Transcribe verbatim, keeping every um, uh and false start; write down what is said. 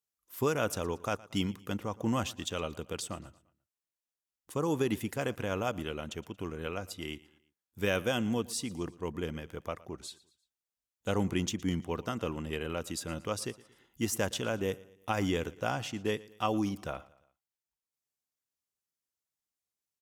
fără a-ți aloca timp pentru a cunoaște cealaltă persoană. Fără o verificare prealabilă la începutul relației, vei avea în mod sigur probleme pe parcurs. Dar un principiu important al unei relații sănătoase este acela de a ierta și de a uita.